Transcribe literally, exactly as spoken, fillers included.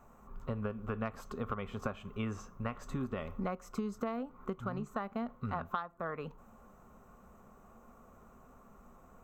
And the the next information session is next Tuesday. Next Tuesday, the twenty-second, mm-hmm. at five thirty.